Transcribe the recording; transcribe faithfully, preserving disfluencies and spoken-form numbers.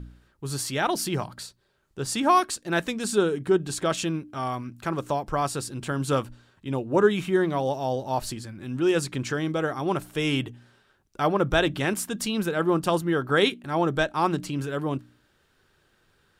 was the Seattle Seahawks. The Seahawks, and I think this is a good discussion, um, kind of a thought process in terms of, you know, what are you hearing all, all offseason? And really as a contrarian bettor, I want to fade. I want to bet against the teams that everyone tells me are great, and I want to bet on the teams that everyone